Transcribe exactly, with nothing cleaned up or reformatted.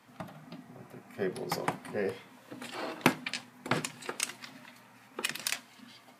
The cable's okay.